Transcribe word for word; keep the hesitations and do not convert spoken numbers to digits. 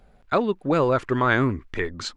I'll look well after my own pigs.